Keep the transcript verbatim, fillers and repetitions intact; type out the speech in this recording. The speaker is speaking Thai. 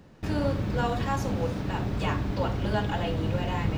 คือเราถ้าสมมติแบบอยากตรวจเลือดอะไรนี้ด้วยได้ไหม